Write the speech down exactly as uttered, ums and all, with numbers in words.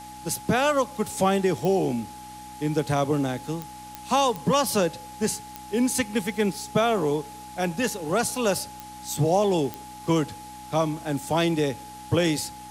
the sparrow could find a home in the tabernacle, how blessed this insignificant sparrow and this restless swallow could come and find a place